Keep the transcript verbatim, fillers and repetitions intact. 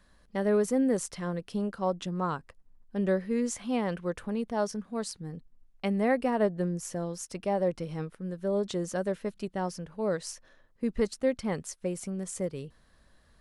Now there was in this town a king called Jamak, under whose hand were twenty thousand horsemen, and there gathered themselves together to him from the villages other fifty thousand horse, who pitched their tents facing the city.